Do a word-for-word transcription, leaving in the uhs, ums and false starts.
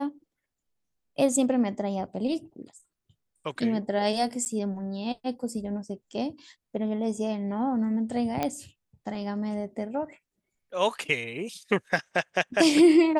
él siempre me traía películas. Ok. Y me traía que sí de muñecos y yo no sé qué, pero yo le decía, no, no me traiga eso, tráigame de terror. Ok. Pero